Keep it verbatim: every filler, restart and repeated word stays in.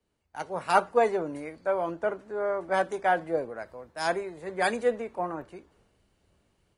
आपको हाफ कह जाऊनी तो अंतर्घाती कार्य गुड़ाक तारी से जानी कौन अच्छी